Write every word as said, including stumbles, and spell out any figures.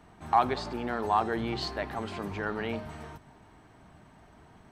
Augustiner lager yeast that comes from Germany.